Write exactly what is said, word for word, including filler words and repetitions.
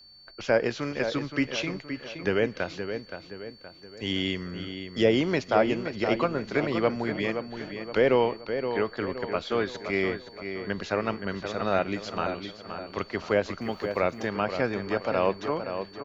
O sea, es un, es un pitching de ventas, de ventas, de ventas, de ventas. Y, y ahí me estaba yendo, y ahí cuando entré me iba muy bien, pero creo que lo que pasó es que me empezaron a, me empezaron a dar leads malos, porque fue así como que por arte de magia de un día para otro,